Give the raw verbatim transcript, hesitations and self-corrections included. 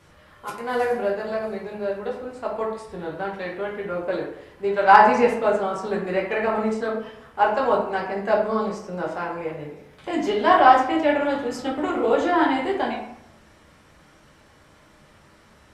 అక్కడ అలాగే బ్రదర్ లాగా మిథున్ గారు కూడా ఫుల్ సపోర్ట్ ఇస్తున్నారు, దాంట్లో ఎటువంటి డోకలేదు. దీంట్లో రాజీ చేసుకోవాల్సిన అవసరం లేదు. మీరు ఎక్కడ గమనించినా అర్థమవుతుంది నాకు ఎంత అభిమానం ఇస్తుంది ఆ ఫ్యామిలీ అనేది. జిల్లా రాజకీయ థియేటర్లో చూసినప్పుడు రోజా అనేది తన